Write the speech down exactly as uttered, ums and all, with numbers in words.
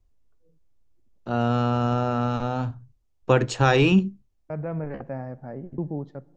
आ, परछाई। कदम रहता है भाई, तू पूछ अब।